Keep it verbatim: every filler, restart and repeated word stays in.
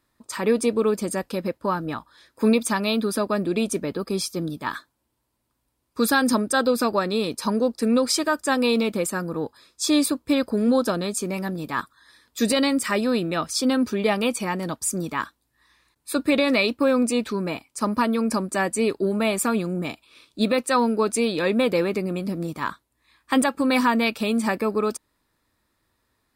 자료집으로 제작해 배포하며 국립장애인도서관 누리집에도 게시됩니다. 부산 점자도서관이 전국 등록 시각장애인을 대상으로 시수필 공모전을 진행합니다. 주제는 자유이며 시는 분량에 제한은 없습니다. 수필은 에이포 용지 두 매, 전판용 점자지 오 매에서 육 매, 이백 자 원고지 십 매 내외 등이면 됩니다. 한 작품에 한해 개인 자격으로